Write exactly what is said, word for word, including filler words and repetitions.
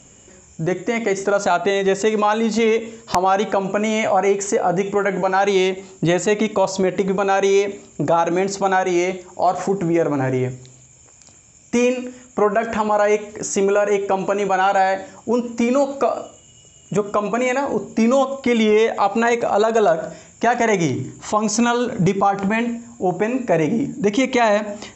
देखते हैं किस तरह से आते हैं। जैसे कि मान लीजिए हमारी कंपनी है और एक से अधिक प्रोडक्ट बना रही है, जैसे कि कॉस्मेटिक बना रही है, गारमेंट्स बना रही है और फुटवियर बना रही है। तीन प्रोडक्ट हमारा एक सिमिलर एक कंपनी बना रहा है। उन तीनों का जो कंपनी है ना, उन तीनों के लिए अपना एक अलग अलग क्या करेगी, फंक्शनल डिपार्टमेंट ओपन करेगी। देखिए क्या है,